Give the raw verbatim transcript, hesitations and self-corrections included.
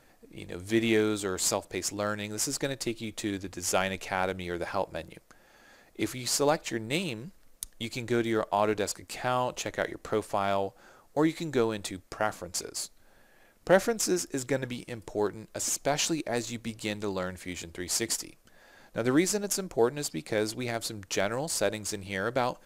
you know, videos or self-paced learning, this is going to take you to the Design Academy or the Help menu. If you select your name, you can go to your Autodesk account, check out your profile, or you can go into Preferences. Preferences is going to be important, especially as you begin to learn Fusion three sixty. Now the reason it's important is because we have some general settings in here about